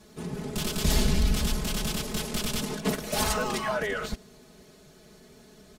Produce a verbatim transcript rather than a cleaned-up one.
Friendly Harriers.